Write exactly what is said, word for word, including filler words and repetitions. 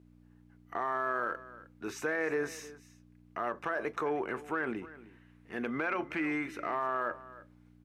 are the saddest, are practical and friendly, and the metal pigs are